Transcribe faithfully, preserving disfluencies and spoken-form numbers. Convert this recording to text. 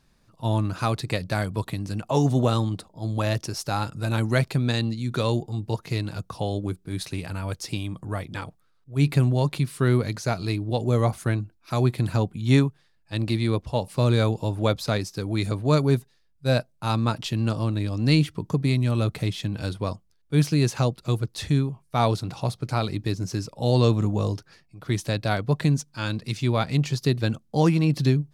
on how to get direct bookings and overwhelmed on where to start, then I recommend you go and book in a call with Boostly and our team right now. We can walk you through exactly what we're offering, how we can help you, and give you a portfolio of websites that we have worked with that are matching not only your niche, but could be in your location as well. Boostly has helped over two thousand hospitality businesses all over the world increase their direct bookings. And if you are interested, then all you need to do